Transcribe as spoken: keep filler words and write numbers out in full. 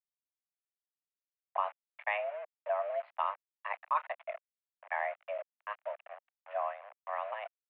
Bus trains normally stop at Cockatoo, prior to passengers join or alight.